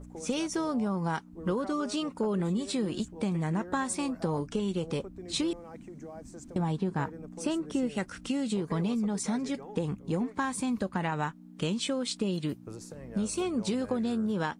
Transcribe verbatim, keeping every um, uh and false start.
製造業が労働人口の にじゅういってんななパーセント を受け入れて首位ではいるが、せんきゅうひゃくきゅうじゅうごねんの さんじゅってんよんパーセント からは減少している。にせんじゅうごねんには